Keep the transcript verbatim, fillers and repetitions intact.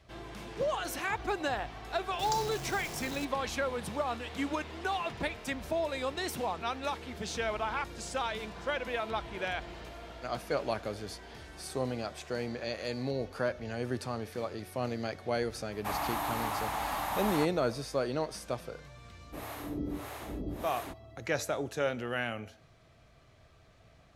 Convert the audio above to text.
What has happened there? Of all the tricks in Levi Sherwood's run, you would not have picked him falling on this one. Unlucky for Sherwood, I have to say, incredibly unlucky there. I felt like I was just swimming upstream and, and more crap, you know, every time you feel like you finally make way with something, it just keep coming. So in the end, I was just like, you know what, stuff it. But I guess that all turned around